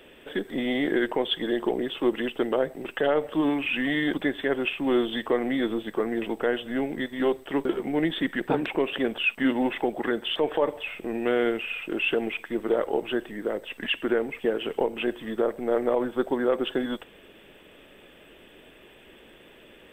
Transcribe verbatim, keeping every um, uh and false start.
e conseguirem com isso abrir também mercados e potenciar as suas economias, as economias locais de um e de outro município. Estamos conscientes que os concorrentes são fortes, mas achamos que haverá objetividade e esperamos que haja objetividade na análise da qualidade das candidaturas.